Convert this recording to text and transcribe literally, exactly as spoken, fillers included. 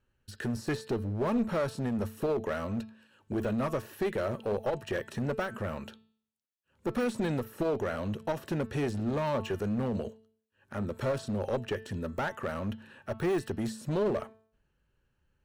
consist of one person in the foreground with another figure or object in the background. The person in the foreground often appears larger than normal, and the person or object in the background appears to be smaller.